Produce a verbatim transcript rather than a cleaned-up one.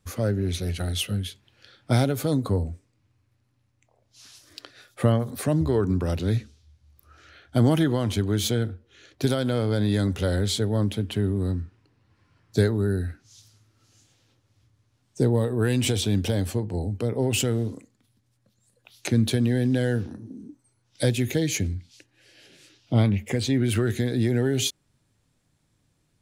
five years later, I suppose, I had a phone call from, from Gordon Bradley. And what he wanted was, uh, did I know of any young players that wanted to, um, that were, they were, were interested in playing football, but also continuing their education. And because he was working at the university.